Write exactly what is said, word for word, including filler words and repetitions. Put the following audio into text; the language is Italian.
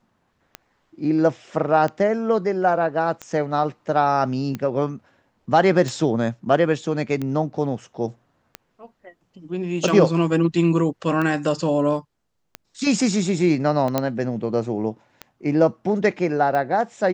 Il fratello della ragazza è un'altra amica, con- varie persone, varie persone che non conosco. Ok. Quindi diciamo Oddio, sono venuti in gruppo, non è da solo. sì, sì, sì, sì, sì, no, no, non è venuto da solo. Il punto è che la ragazza